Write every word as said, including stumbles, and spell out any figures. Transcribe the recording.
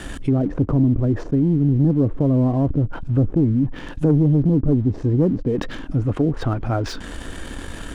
He likes the commonplace things and is never a follower after the thing, though he has no prejudices against it, as the Force type has.